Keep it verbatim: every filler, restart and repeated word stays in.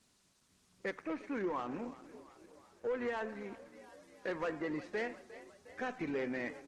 Εκτός του Ιωάννου, όλοι οι άλλοι Ευαγγελιστές κάτι λένε